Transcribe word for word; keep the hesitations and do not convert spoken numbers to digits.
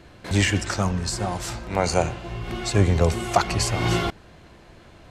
You should clone yourself. Why's that? So you can go fuck yourself.